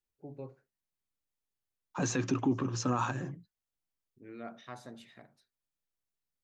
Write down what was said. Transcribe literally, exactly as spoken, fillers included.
كوبر. حاسس هيكتور كوبر بصراحة يعني. لا، حسن شحات.